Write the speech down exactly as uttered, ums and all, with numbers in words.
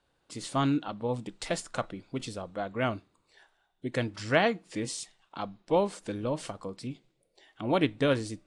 It is found above the test copy, which is our background. We can drag this above the law faculty, and what it does is it